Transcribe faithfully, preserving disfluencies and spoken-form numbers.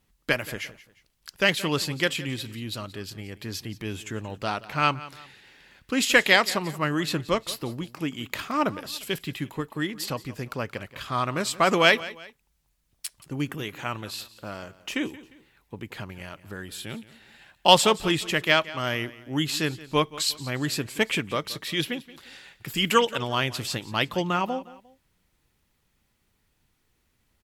beneficial. Thanks for listening. Get your news and views on Disney at disney biz journal dot com. Please check out some of my recent books, The Weekly Economist, fifty-two quick reads to help you think like an economist. By the way, The Weekly Economist uh, two will be coming out very soon. Also, please check out my recent books, my recent fiction books, excuse me, Cathedral, an Alliance of Saint Michael novel,